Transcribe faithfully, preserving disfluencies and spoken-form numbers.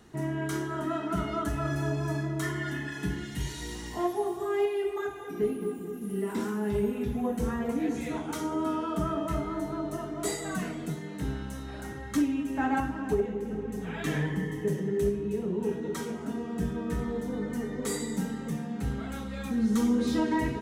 Ôi mắt tình lại buồn hay sao, khi ta đã quên đời yêu. Dù cho nay